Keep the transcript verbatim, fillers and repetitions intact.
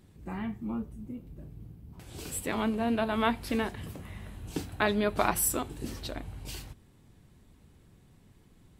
Dai, molto dritta. Stiamo andando alla macchina al mio passo, cioè